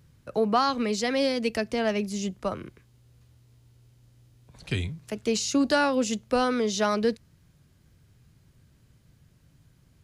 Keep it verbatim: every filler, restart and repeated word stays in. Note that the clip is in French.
au bar, mais jamais des cocktails avec du jus de pomme. OK. Fait que tes shooters au jus de pomme, j'en doute.